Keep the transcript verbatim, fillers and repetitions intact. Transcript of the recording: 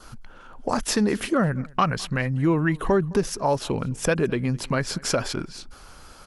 Watson, if you are an honest man, you will record this also and set it against my successes.